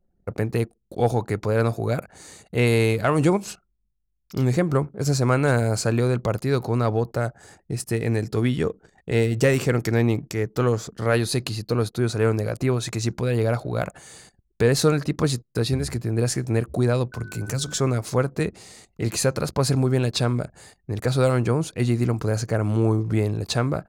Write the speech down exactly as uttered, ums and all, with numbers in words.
De repente, ojo, que podría no jugar. Eh, Aaron Jones, un ejemplo. Esta semana salió del partido con una bota este, en el tobillo. Eh, ya dijeron que, no hay ni, que todos los rayos X y todos los estudios salieron negativos y que sí podría llegar a jugar. Pero esos son el tipo de situaciones que tendrías que tener cuidado, porque en caso que sea una fuerte, el que está atrás puede hacer muy bien la chamba. En el caso de Aaron Jones, A J Dillon podría sacar muy bien la chamba.